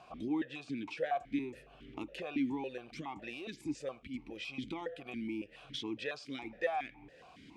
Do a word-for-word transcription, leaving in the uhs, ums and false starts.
gorgeous and attractive. Uh, Kelly Rowland probably is to some people. She's darker than me. So just like that,